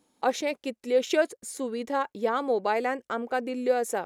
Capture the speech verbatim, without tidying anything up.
अशें कितल्योश्योच सुविधा ह्या मोबायलान आमकां दिल्ल्यो आसा.